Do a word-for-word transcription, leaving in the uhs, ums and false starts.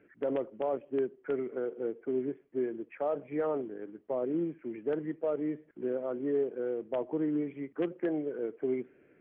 دمک باش د پر تروریست ل چارجیان ل پاریس و جدربی پاریس ل علی باکوری ویجی گرتن تروریست